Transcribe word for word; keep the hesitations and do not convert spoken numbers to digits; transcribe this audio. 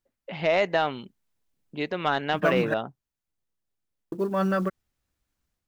है दम, ये तो मानना दम है, पड़ेगा। बिल्कुल मानना पड़ेगा।